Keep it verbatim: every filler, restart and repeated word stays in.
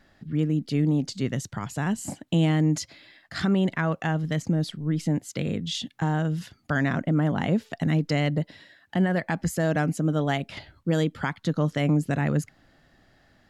really do need to do this process. And coming out of this most recent stage of burnout in my life, and I did another episode on some of the like really practical things that I was